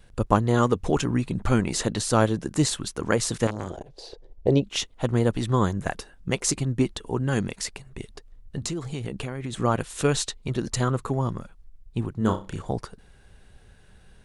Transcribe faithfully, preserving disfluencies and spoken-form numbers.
but by now the Puerto Rican ponies had decided that this was the race of their lives, and each had made up his mind that Mexican bit or no Mexican bit, until he had carried his rider first into the town of Coamo, he would not be halted.